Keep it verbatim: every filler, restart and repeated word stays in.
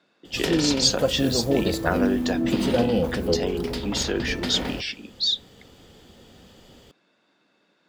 such as the Allodapinae contain eusocial species.